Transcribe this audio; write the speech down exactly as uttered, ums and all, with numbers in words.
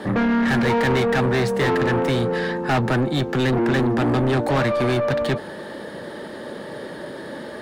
handai kani kamre stia kadenti ban i peleng peleng ban mamyo ko ari ki pat ke